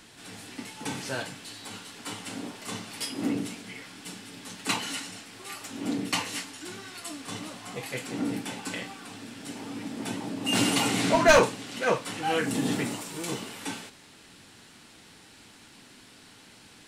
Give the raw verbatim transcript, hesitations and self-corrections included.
What's that? Oh no! No!